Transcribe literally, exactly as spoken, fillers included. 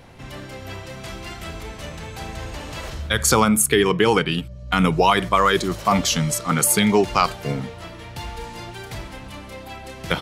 Excellent scalability and a wide variety of functions on a single platform. The